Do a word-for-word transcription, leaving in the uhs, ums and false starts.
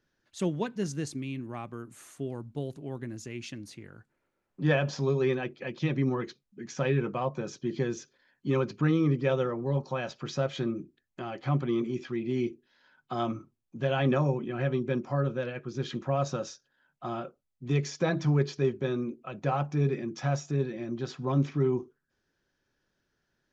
So what does this mean, Robert, for both organizations here? Yeah, absolutely. And I, I can't be more ex- excited about this because, you know, it's bringing together a world-class perception uh, company in E three D um, that I know, you know, having been part of that acquisition process, uh, the extent to which they've been adopted and tested and just run through